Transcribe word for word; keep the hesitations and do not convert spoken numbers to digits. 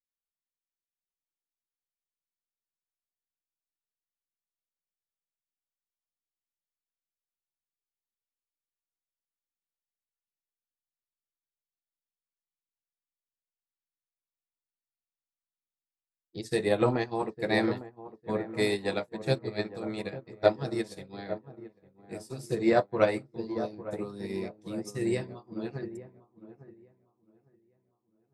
Y sería lo mejor, créeme, porque ya la fecha de tu evento, mira, estamos a diecinueve. Eso sería por ahí como dentro de quince días más o menos.